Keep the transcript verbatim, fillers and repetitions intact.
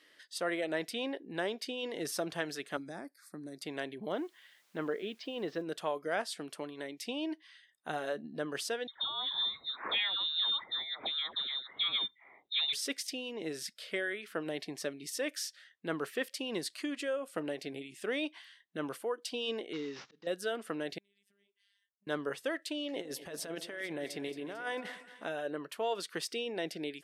Starting at nineteen, nineteen is Sometimes They Come Back from nineteen ninety-one. Number eighteen is In the Tall Grass from twenty nineteen. Uh, number seventeen. sixteen is Carrie from nineteen seventy-six. Number fifteen is Cujo from nineteen eighty-three. Number fourteen is The Dead Zone from nineteen eighty-three. Number thirteen is Pet Sematary nineteen eighty-nine. Uh, number twelve is Christine nineteen eighty-three.